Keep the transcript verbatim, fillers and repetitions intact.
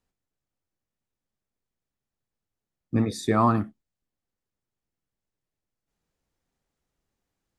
Le missioni.